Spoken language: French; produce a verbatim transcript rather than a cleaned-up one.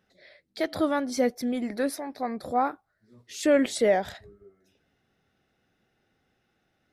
quatre-vingt-dix-sept mille deux cent trente-trois Schœlcher